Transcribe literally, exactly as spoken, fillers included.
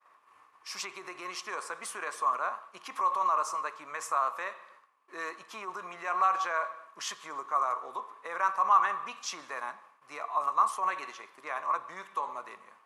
şu şekilde genişliyorsa bir süre sonra iki proton arasındaki mesafe iki yılda milyarlarca ışık yılı kadar olup evren tamamen Big Chill denen diye anılan sona gelecektir. Yani ona büyük donma deniyor.